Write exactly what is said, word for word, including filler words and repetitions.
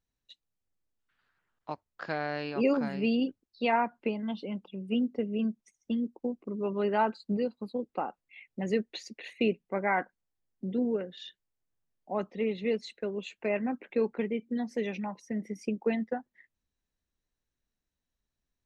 Ok, ok. Eu vi que há apenas entre vinte a vinte e cinco probabilidades de resultar, mas eu pre- prefiro pagar duas ou três vezes pelo esperma, porque eu acredito que não seja os novecentos e cinquenta.